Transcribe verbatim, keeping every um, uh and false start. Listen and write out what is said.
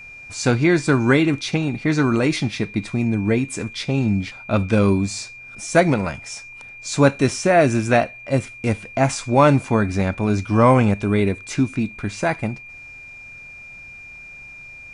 So here's the rate of change. Here's a relationship between the rates of change of those segment lengths. So what this says is that if, if S one, for example, is growing at the rate of two feet per second,